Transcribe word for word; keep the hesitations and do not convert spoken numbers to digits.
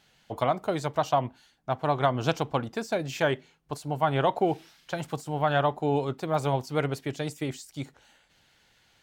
Kolanko i zapraszam na program Rzecz o Polityce. Dzisiaj podsumowanie roku, część podsumowania roku, tym razem o cyberbezpieczeństwie i wszystkich